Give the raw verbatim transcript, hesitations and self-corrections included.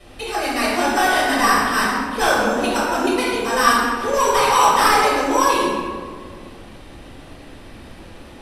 ที่ทำยังไงเธอเธอเดินมาด่าฉันเสิร์ฟหมูให้กับคนที่เป็นอิสลาม